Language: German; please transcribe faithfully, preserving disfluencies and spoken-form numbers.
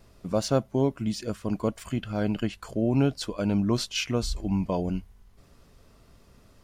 Wasserburg ließ er von Gottfried Heinrich Krone zu einem Lustschloss umbauen.